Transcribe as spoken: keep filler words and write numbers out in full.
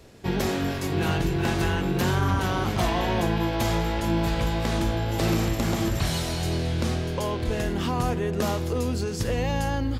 Na na na na oh. Open-hearted love oozes in.